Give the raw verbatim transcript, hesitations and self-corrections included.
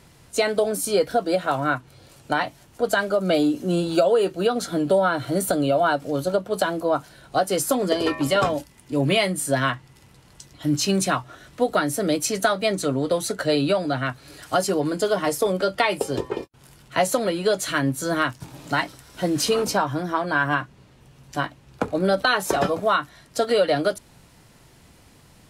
煎东西也特别好哈。来，不粘锅每你油也不用很多啊，很省油啊。我这个不粘锅啊，而且送人也比较有面子哈，很轻巧。不管是煤气灶、电子炉都是可以用的哈。而且我们这个还送一个盖子，还送了一个铲子哈。来，很轻巧，很好拿哈。来，我们的大小的话，这个有两个。